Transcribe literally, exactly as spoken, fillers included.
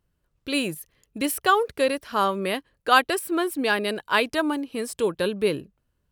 Please discount کٔرِتھ ہاو مےٚ کارٹس منٛز میانٮ۪ن آیٹمن ہٕنٛز ٹوٹل بِل۔